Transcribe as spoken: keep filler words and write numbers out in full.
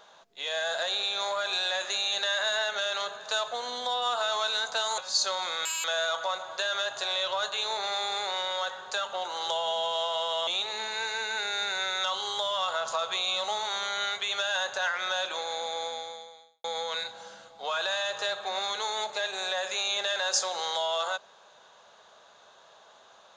يا أيها الذين آمنوا اتقوا الله ولتنظر نفس ما قدمت لغد واتقوا الله إن الله خبير بما تعملون ولا تكونوا كالذين نسوا الله